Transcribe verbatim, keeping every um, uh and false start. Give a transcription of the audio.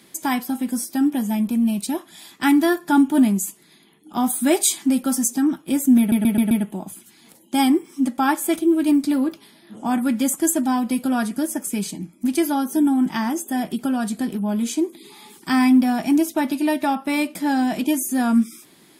types of ecosystem present in nature and the components of which the ecosystem is made up of. Then the part second would include or would discuss about the ecological succession, which is also known as the ecological evolution. And uh, in this particular topic, uh, it is um,